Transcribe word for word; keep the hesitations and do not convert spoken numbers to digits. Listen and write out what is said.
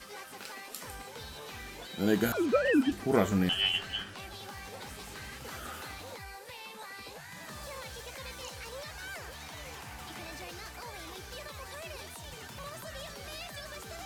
Elikkä Urasuni.